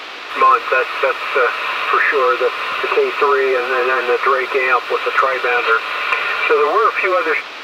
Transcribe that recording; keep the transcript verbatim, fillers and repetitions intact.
Month, that, that's uh, for sure, the, the K three and then and the Drake amp with the tri-bander. So there were a few others.